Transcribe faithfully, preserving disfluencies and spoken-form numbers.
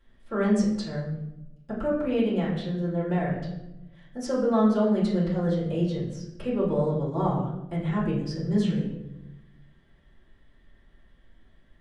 forensic term, appropriating actions in their merit, and so belongs only to intelligent agents capable of a law and happiness and misery.